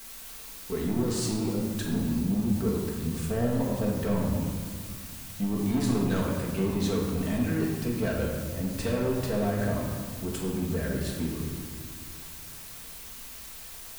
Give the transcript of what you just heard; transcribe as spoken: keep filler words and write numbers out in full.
where you will see a tomb newly built in form of a dome. You will easily know it. The gate is open. Enter it together and tarry till I come, which will be very speedily.